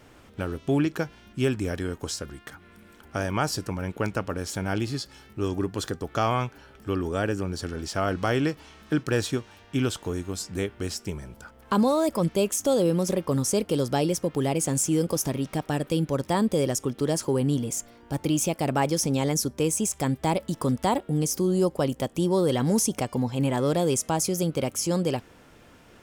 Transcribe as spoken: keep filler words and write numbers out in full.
La República y el Diario de Costa Rica. Además, se tomará en cuenta para este análisis los grupos que tocaban, los lugares donde se realizaba el baile, el precio y los códigos de vestimenta. A modo de contexto, debemos reconocer que los bailes populares han sido en Costa Rica parte importante de las culturas juveniles. Patricia Carballo señala en su tesis Cantar y Contar, un estudio cualitativo de la música como generadora de espacios de interacción de la